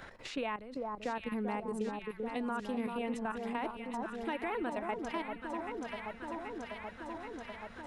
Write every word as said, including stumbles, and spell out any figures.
she added, dropping her magazine and locking her hands behind her head. My grandmother had ten.